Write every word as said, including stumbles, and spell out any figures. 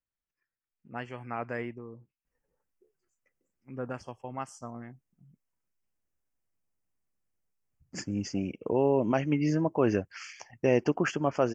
na jornada aí do, da, da sua formação, né? Sim, sim. Ô, mas me diz uma coisa, é, tu costuma fazer